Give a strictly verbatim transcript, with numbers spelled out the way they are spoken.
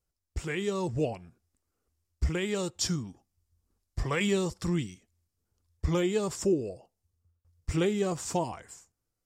Player one, Player two, Player three, Player four, Player five.